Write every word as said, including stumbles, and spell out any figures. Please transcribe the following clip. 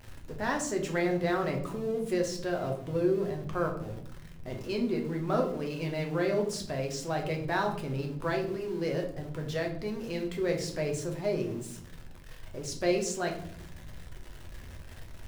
The passage ran down a cool vista of blue and purple and ended remotely in a railed space like a balcony brightly lit and projecting into a space of haze. A space like